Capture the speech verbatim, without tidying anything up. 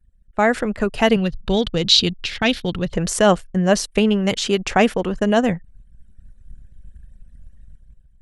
Far from coquetting with Boldwood, she had trifled with himself, and thus feigning that she had trifled with another.